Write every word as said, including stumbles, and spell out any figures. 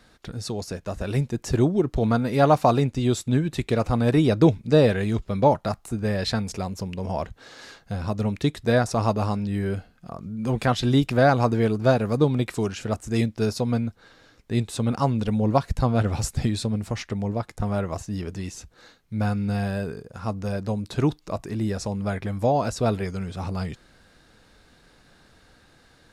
så sett att, eller inte tror på, men i alla fall inte just nu tycker att han är redo. Det är det ju uppenbart att det är känslan som de har. Eh, hade de tyckt det så hade han ju, ja, de kanske likväl hade velat värva Dominik Furch, för att det är ju inte som en det är inte som en andra målvakt han värvas, det är ju som en första målvakt han värvas givetvis. Men eh, hade de trott att Eliasson verkligen var S H L-redo nu så hade han ju